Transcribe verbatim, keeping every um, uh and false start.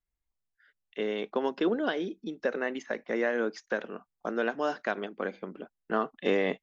Eh, como que uno ahí internaliza que hay algo externo. Cuando las modas cambian, por ejemplo, ¿no? Eh,